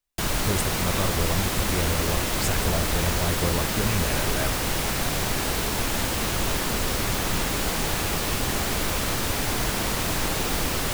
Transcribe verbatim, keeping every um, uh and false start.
muistettuna tarkoilla mittatienoilla, sähkölaitteiden paikoilla ja niin edelleen.